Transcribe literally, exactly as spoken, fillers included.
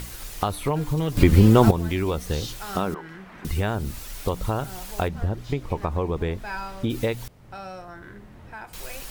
আশ্ৰমখনত বিভিন্ন মন্দিৰো আছে আৰু ধ্যান তথা আধ্যাত্মিক সকাহৰ বাবে ই এক